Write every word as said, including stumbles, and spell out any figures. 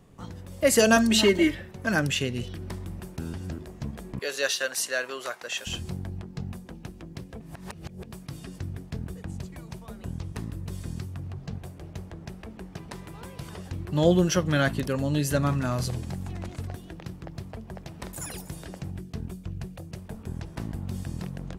Neyse önemli bir şey değil. Önemli bir şey değil. Gözyaşlarını siler ve uzaklaşır. Ne olduğunu çok merak ediyorum. Onu izlemem lazım.